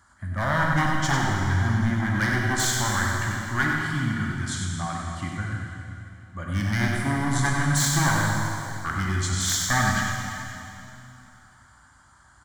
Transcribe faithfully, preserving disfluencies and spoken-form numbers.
And all good children to whom he related this story took great heed of this naughty Cupid. But he made fools of him still, for he is astonished